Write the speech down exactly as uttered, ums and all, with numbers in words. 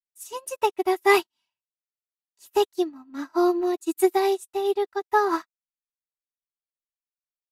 信じてください。奇跡も魔法も実在していることを。